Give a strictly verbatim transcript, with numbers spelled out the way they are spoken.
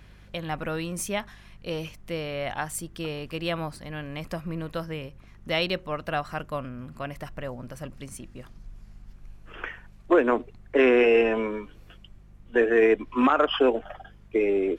en la provincia, este, así que queríamos en, en estos minutos de, de aire poder trabajar con, con estas preguntas al principio. Bueno, eh, desde marzo que,